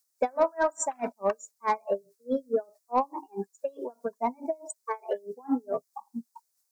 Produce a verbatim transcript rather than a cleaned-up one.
Delaware senators had a three-year term and state representatives had a one-year term.